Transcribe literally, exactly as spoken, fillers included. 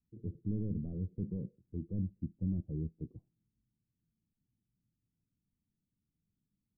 Explorer babesteko zeukan sistema saihesteko.